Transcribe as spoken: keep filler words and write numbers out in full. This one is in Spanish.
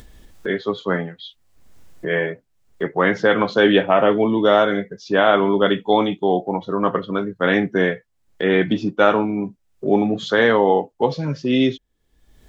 de esos sueños, que, que pueden ser, no sé, viajar a algún lugar en especial, un lugar icónico, o conocer a una persona diferente, eh, visitar un, un museo, cosas así